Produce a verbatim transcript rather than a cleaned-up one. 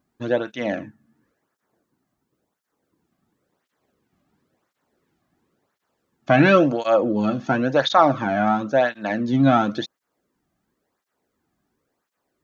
他家的店。反正我我反正在上海啊，在南京啊这